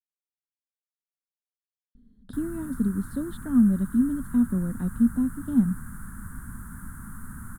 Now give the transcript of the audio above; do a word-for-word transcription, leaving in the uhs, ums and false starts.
Curiosity was so strong that a few minutes afterward I peeped back again.